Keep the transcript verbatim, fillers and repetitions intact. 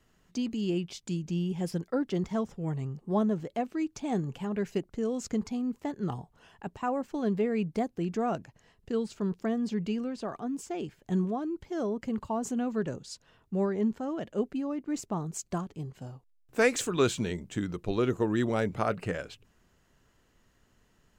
D B H D D has an urgent health warning. One of every ten counterfeit pills contain fentanyl, a powerful and very deadly drug. Pills from friends or dealers are unsafe, and one pill can cause an overdose. More info at opioid response dot info. Thanks for listening to the Political Rewind podcast.